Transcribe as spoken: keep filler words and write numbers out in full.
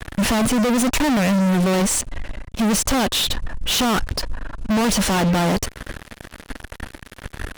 and fancied there was a tremor in her voice. He was touched, shocked, mortified by it.